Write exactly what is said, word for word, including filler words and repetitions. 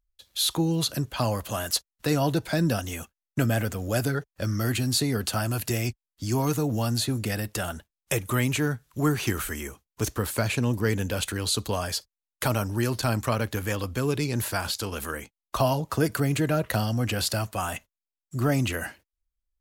Schools and power plants, they all depend on you. No matter the weather, emergency, or time of day, you're the ones who get it done. At Grainger, we're here for you with professional-grade industrial supplies. Count on real-time product availability and fast delivery. Call, click Grainger dot com, or just stop by. Grainger,